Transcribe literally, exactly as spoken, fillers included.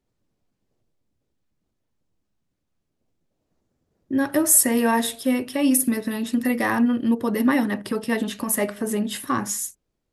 Não, eu sei, eu acho que é, que é isso mesmo, a gente entregar no, no poder maior, né? Porque o que a gente consegue fazer, a gente faz.